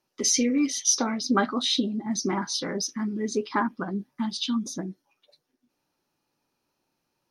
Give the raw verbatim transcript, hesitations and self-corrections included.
The series stars Michael Sheen as Masters and Lizzy Caplan as Johnson.